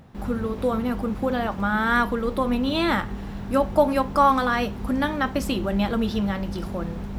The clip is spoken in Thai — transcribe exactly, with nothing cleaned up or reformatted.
คุณรู้ตัวไหมเนี่ยคุณพูดอะไรออกมาคุณรู้ตัวไหมเนี่ยยกกงยกกองอะไรคุณนั่งนับไปสิวันนี้เรามีทีมงานกี่คน